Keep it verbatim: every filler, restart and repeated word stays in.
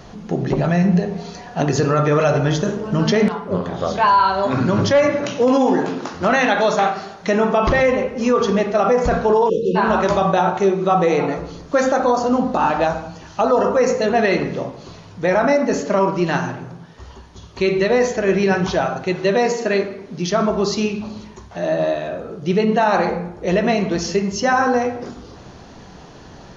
pubblicamente, anche se non abbiamo parlato di magistratura, non c'entra no, no, bravo. Non c'entra o nulla, non è una cosa che non va bene, io ci metto la pezza a colore di una che va, che va bene, questa cosa non paga. Allora questo è un evento veramente straordinario che deve essere rilanciato, che deve essere, diciamo così, eh, diventare elemento essenziale